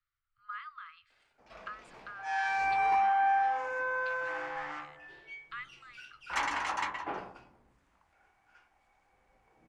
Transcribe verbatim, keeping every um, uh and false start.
my life as a I'm like